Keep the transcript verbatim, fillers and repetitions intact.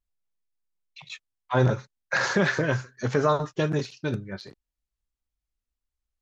Hiç. Aynen. Efes Antik Kenti'ne hiç gitmedim gerçekten.